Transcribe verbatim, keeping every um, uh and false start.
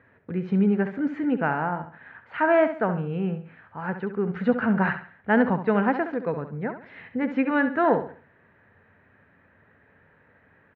우리 지민이가 씀씀이가 사회성이 아, 조금 부족한가 라는 걱정을 하셨을 거거든요. 근데 지금은 또